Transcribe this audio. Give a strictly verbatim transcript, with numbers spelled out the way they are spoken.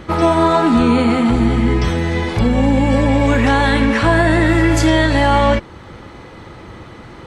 荒野忽然看见了。